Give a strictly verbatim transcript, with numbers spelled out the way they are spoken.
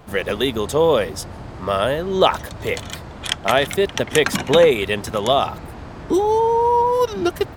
favorite illegal toys, my lock pick. I fit the pick's blade into the lock. Ooh, look at